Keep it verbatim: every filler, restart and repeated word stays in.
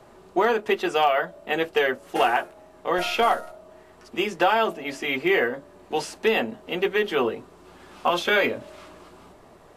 where the pitches are and if they're flat or sharp. These dials that you see here will spin individually. I'll show you.